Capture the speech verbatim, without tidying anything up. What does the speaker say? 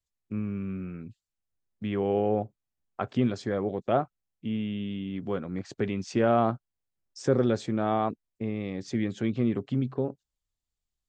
Mm, Vivo aquí en la ciudad de Bogotá y bueno, mi experiencia se relaciona, eh, si bien soy ingeniero químico,